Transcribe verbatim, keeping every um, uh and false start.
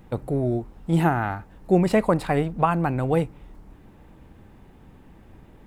แต่กูอีห่ากูไม่ใช่คนใช้บ้านมันนะเว้ย